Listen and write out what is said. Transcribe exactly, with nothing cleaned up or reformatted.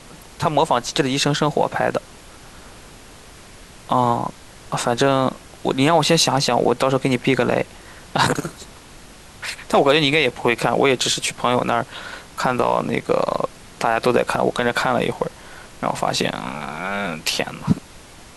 他模仿《机智的医生生活》拍的。嗯，反正我你让我先想想，我到时候给你避个雷。但我感觉你应该也不会看，我也只是去朋友那儿看到那个大家都在看，我跟着看了一会儿，然后发现，嗯，天呐，